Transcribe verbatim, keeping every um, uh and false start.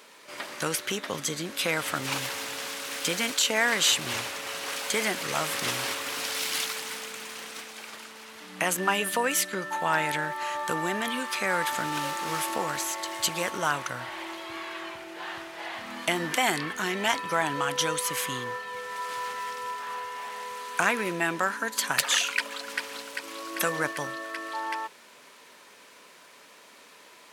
Those people didn't care for me, didn't cherish me, didn't love me. As my voice grew quieter, the women who cared for me were forced to get louder. And then I met Grandma Josephine. I remember her touch, the ripple.